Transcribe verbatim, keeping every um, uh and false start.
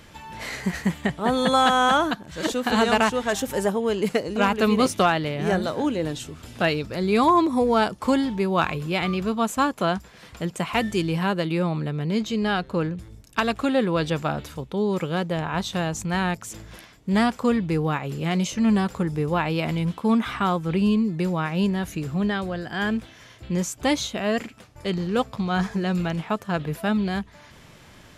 الله شوف اليوم شو شوف اذا هو راح تنبسطوا عليه. يلا قولي لنشوف. طيب اليوم هو كل بوعي، يعني ببساطة التحدي لهذا اليوم لما نجي ناكل على كل الوجبات، فطور غدا عشاء سناكس، ناكل بوعي. يعني شنو ناكل بوعي؟ يعني نكون حاضرين بوعينا في هنا والآن، نستشعر اللقمة لما نحطها بفمنا،